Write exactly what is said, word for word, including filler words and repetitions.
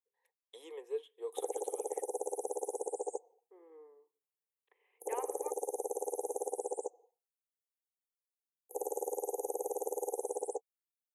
İyi midir yoksa kötü müdür? Hımm. Yalnız bu